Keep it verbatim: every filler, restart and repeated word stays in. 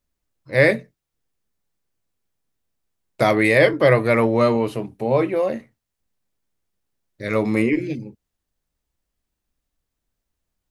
¿Eh? Está bien, pero que los huevos son pollo, ¿eh? Es lo mismo.